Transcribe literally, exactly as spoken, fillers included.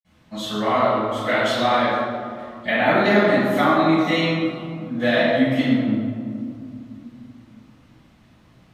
on Serato, Scratch Live, and I really haven't found anything that you can